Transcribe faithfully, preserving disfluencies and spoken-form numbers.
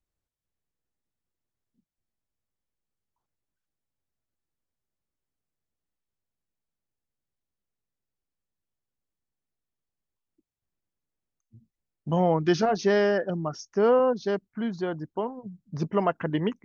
Bon, déjà, j'ai un master, j'ai plusieurs diplômes, diplômes académiques